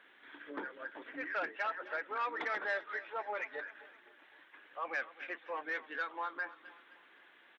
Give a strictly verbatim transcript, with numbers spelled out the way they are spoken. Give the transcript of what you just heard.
It's on top of it. Well, we're going to fix it up with again. I'm going to piss on me if you don't mind, man.